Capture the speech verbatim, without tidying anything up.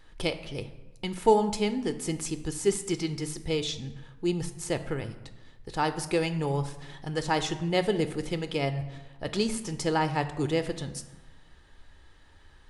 Keckley informed him that since he persisted in dissipation, we must separate, that I was going north, and that I should never live with him again, at least until I had good evidence.